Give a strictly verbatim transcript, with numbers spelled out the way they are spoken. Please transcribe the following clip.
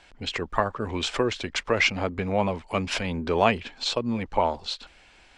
Mister Parker, whose first expression had been one of unfeigned delight, suddenly paused.